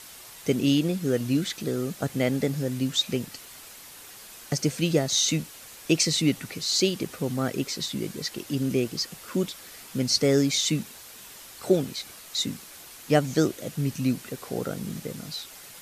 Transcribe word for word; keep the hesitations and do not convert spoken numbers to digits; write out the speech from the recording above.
Den ene hedder livsglæde, og den anden den hedder livslængde. Altså det er fordi jeg er syg. Ikke så syg, at du kan se det på mig, ikke så syg, at jeg skal indlægges akut, men stadig syg. Kronisk syg. Jeg ved, at mit liv bliver kortere end mine venners.